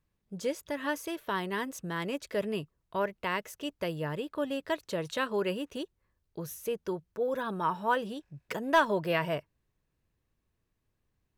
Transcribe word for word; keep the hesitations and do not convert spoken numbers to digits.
जिस तरह से फाइनेंस मैनेज करने और टैक्स की तैयारी को लेकर चर्चा हो रही थी, उससे तो पूरा माहौल ही गंदा हो गया है।